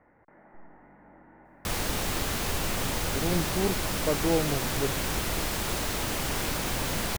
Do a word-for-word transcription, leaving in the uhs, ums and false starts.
Рум-тур по дому.